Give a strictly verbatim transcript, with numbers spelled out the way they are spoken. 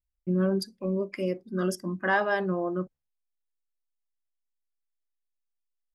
No, supongo que, pues, no los compraban o no